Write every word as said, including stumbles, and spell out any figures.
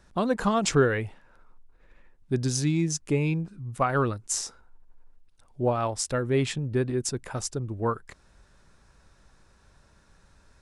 On the contrary, the disease gained virulence, while starvation did its accustomed work.